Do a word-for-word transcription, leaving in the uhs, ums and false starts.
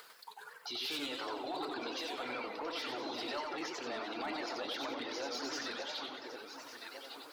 В течение этого года комитет, помимо прочего, уделял пристальное внимание задачам мобилизации следователей.